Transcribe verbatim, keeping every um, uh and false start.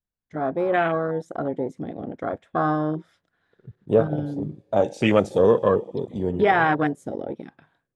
drive eight hours. Other days you might want to drive twelve. Yeah. Um, uh, so you went solo, or you and your yeah, I went solo. Yeah.